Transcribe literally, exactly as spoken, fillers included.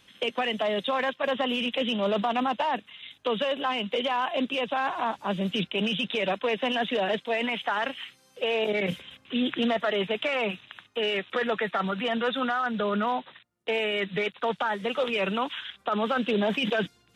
eh, cuarenta y ocho horas para salir y que si no los van a matar. Entonces la gente ya empieza a, a sentir que ni siquiera pues en las ciudades pueden estar eh, y, y me parece que eh, pues lo que estamos viendo es un abandono eh, de total del gobierno. Estamos ante una situación